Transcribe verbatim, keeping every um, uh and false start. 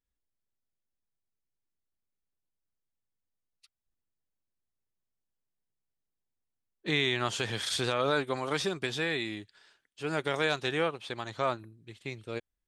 Y no sé, la verdad, como recién empecé y yo en la carrera anterior se manejaban distinto.